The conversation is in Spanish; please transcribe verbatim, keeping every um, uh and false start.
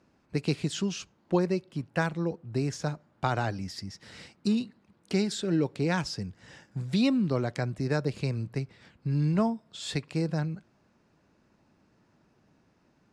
de que Jesús puede quitarlo de esa parálisis. ¿Y qué es lo que hacen? Viendo la cantidad de gente, no se quedan